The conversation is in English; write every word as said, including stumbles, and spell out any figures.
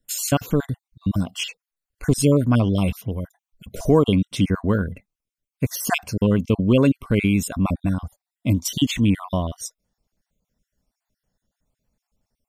suffered much. Preserve my life, Lord, according to your word. Accept, Lord, the willing praise of my mouth, and teach me your laws.